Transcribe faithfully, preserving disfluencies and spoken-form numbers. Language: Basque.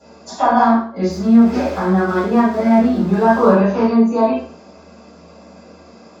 Bada, ez nioke Ana Maria andreari inolako erreferentziarik